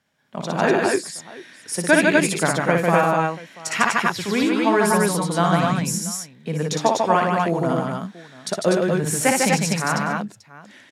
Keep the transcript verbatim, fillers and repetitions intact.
not a hoax. So go to your Instagram profile, tap the three horizontal lines in the top right corner to open the Settings tab.